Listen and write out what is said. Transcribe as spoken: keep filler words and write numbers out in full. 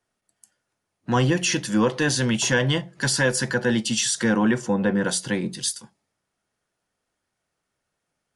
Мое четвертое замечание касается каталитической роли Фонда миростроительства.